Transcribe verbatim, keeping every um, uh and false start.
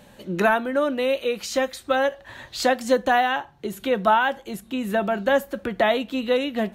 ग्रामीणों ने एक शख्स पर शक जताया। इसके बाद इसकी जबरदस्त पिटाई की गई।